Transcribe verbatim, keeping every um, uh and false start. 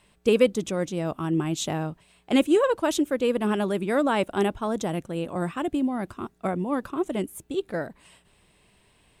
David DiGiorgio on my show. And if you have a question for David on how to live your life unapologetically or how to be more a, or a more confident speaker,